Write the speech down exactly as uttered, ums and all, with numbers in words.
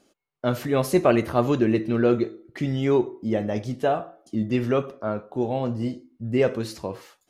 Influencé par les travaux de l'ethnologue Kunio Yanagita, il développe un coran dit d'.